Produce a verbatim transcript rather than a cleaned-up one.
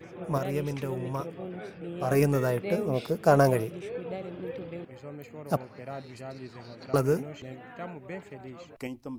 മറിയമിൻ്റെ ഉമ്മ പറയുന്നതായിട്ട് നമുക്ക് കാണാൻ കഴിയും. അത്